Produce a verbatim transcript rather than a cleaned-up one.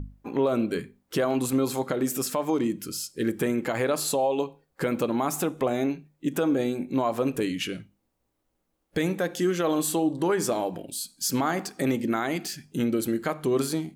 Lande, que é um dos meus vocalistas favoritos. Ele tem carreira solo, canta no Masterplan e também no Avantasia. Pentakill já lançou dois álbuns, Smite and Ignite, em dois mil e quatorze,